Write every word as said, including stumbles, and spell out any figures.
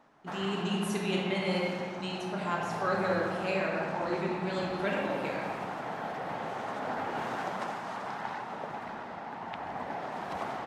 Need needs to be admitted, needs perhaps further care or even really critical care.